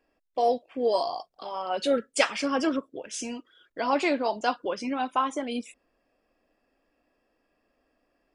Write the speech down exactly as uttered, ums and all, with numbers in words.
包括呃，就是假设它就是火星，然后这个时候我们在火星上面发现了一群